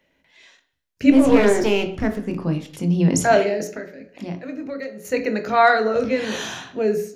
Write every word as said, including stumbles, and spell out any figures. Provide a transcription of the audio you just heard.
People His hair were, stayed perfectly coiffed, and he was. Oh yeah, it was perfect. Yeah. I mean, people were getting sick in the car. Logan was